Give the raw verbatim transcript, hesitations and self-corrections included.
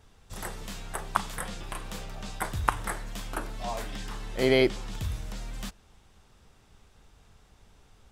eight eight.